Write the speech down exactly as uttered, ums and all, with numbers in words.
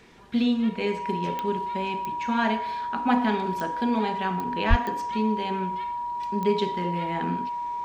plini de zgârieturi pe picioare. Acum te anunță când nu mai vrea mângâiat, îți prinde degetele